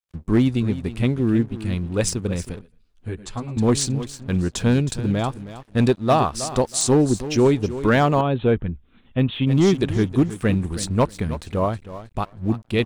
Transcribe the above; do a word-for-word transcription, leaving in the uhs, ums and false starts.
The breathing of the kangaroo became less of an effort. Her tongue moistened and returned to the mouth, and at last Dot saw with joy the brown eyes open, and she knew that her good friend was not going to die, but would get